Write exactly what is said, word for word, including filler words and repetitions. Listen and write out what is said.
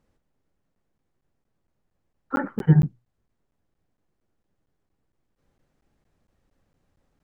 Por quê?